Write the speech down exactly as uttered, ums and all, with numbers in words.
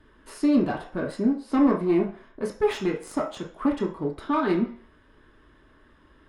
seen that person, some of you, especially at such a critical time.